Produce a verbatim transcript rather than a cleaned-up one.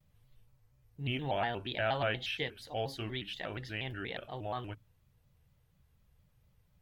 Meanwhile, the Allied ships also reached Alexandria along with